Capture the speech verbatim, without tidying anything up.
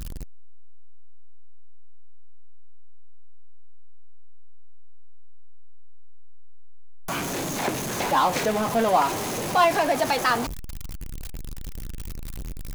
เดี๋ยวจะมาคนละวะปอยค่อยๆจะไปตาม